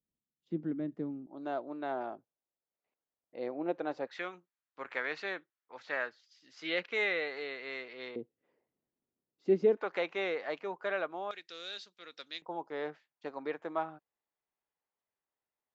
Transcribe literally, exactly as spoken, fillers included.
Simplemente un una una, eh, una transacción, porque a veces, o sea, si si es que, eh eh eh, sí es cierto que hay que hay que buscar el amor y todo eso, pero también como que se convierte más